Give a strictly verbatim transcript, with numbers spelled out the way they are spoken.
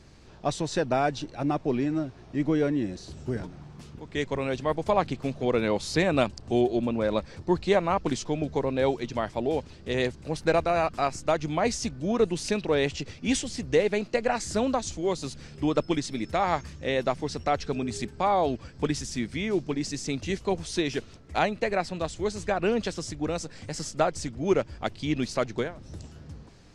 a sociedade anapolina e goianiense. Goiana. Ok, Coronel Edmar, vou falar aqui com o Coronel Sena, ô, ô Manuela, porque Anápolis, como o Coronel Edmar falou, é considerada a, a cidade mais segura do Centro-Oeste. Isso se deve à integração das forças do, da Polícia Militar, é, da Força Tática Municipal, Polícia Civil, Polícia Científica, ou seja, a integração das forças garante essa segurança, essa cidade segura aqui no estado de Goiás?